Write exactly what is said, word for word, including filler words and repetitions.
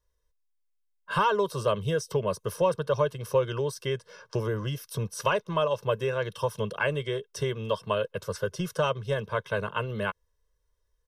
Hallo zusammen, hier ist Thomas. Bevor es mit der heutigen Folge losgeht, wo wir Reef zum zweiten Mal auf Madeira getroffen und einige Themen nochmal etwas vertieft haben, hier ein paar kleine Anmerkungen.